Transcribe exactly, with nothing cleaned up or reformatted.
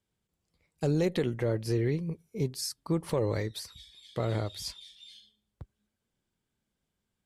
A little drudgery is good for wives, perhaps.